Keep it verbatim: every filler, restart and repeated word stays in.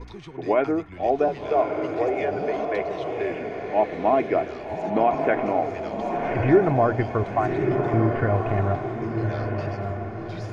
The weather, all that stuff play into me making decisions off of my gut, not technology. If you're in the market for a five sixty-two trail camera,